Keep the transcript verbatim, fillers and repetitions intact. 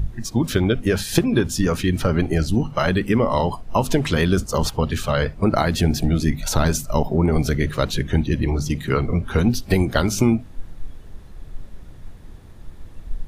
gut findet. Ihr findet sie auf jeden Fall, wenn ihr sucht, beide immer auch auf den Playlists auf Spotify und iTunes Music. Das heißt, auch ohne unser Gequatsche könnt ihr die Musik hören und könnt den ganzen